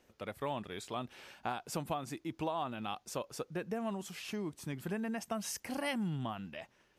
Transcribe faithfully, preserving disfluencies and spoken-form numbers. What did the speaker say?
från Ryssland äh, som fanns i, i planerna, så, så det, den var nog så sjukt snygg, för den är nästan skrämmande.